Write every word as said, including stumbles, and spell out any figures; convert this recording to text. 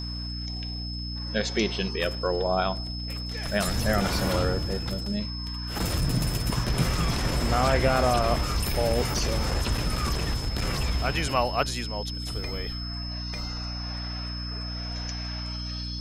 Their speed shouldn't be up for a while. They're on a, they're on a similar rotation with me. Now I got a ult, so I'd use my I just use my ultimate to clear away.